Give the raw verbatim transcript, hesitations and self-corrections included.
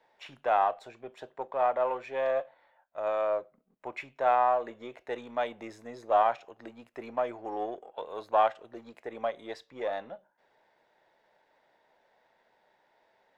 čítá, což by předpokládalo, že počítá lidi, kteří mají Disney, zvlášť od lidí, kteří mají Hulu, zvlášť od lidí, kteří mají E S P N.